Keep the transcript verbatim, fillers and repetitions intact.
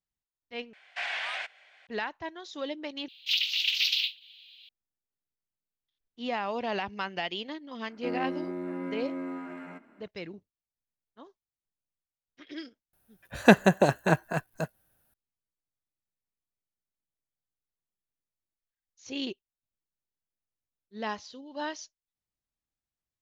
En plátanos suelen venir. Y ahora las mandarinas nos han llegado de, de Perú, ¿no? Sí, las uvas